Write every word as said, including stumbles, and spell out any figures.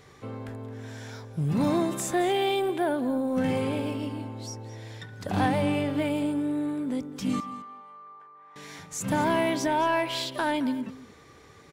Waltzing the waves, diving the deep, stars are shining.